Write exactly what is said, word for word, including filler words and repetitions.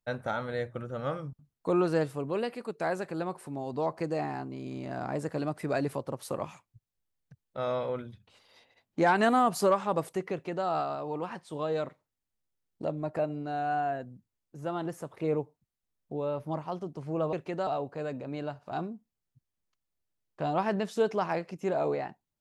انت عامل ايه؟ كله تمام. كله زي الفل. بقول لك ايه، كنت عايز اكلمك في موضوع كده، يعني آه، عايز اكلمك فيه بقالي فترة بصراحة. اه، قول لي. يعني انا بصراحة بفتكر كده، والواحد صغير لما كان آه، الزمن لسه بخيره، وفي مرحلة الطفولة بفتكر كده او كده الجميلة، فاهم؟ كان الواحد نفسه يطلع حاجات كتير قوي يعني.